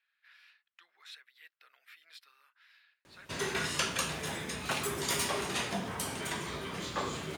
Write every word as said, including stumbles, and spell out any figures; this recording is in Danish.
Du og servietter nogle fine steder. Så